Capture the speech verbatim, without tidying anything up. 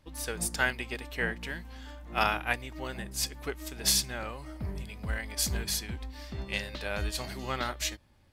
So it's time to get a character. Uh, I need one that's equipped for the snow, meaning wearing a snowsuit, and uh, there's only one option.